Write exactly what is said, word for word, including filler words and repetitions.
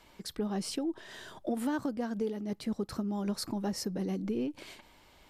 exploration. On va regarder la nature autrement lorsqu'on va se balader.